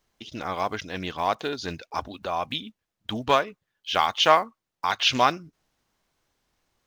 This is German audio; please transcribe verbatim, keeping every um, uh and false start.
Vereinigten Arabischen Emirate sind Abu Dhabi, Dubai, Sharjah, Adschman